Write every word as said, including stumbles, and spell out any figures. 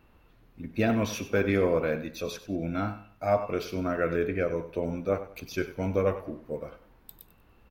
Il piano superiore di ciascuna apre su una galleria rotonda che circonda la cupola.